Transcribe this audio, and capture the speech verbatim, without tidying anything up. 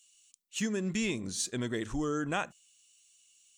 human beings immigrate who are not